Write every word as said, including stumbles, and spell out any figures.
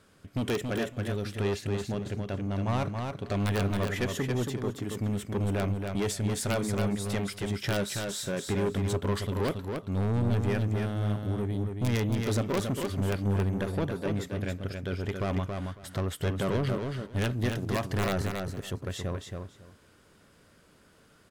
Ну, то есть, понятное дело, что если мы смотрим там на март, то там, наверное, вообще все было типа плюс-минус по нулям. Если мы сравниваем с тем, что сейчас с периодом за прошлый год, ну, наверное, уровень... Ну, я не по запросам слушаю, наверное, уровень дохода, да, несмотря на то, что даже реклама стала стоить дороже, наверное, где-то в два-три раза это все просело.